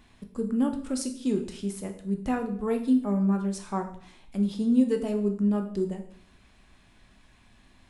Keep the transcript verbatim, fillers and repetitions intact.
I could not prosecute, he said, without breaking our mother's heart, and he knew that I would not do that.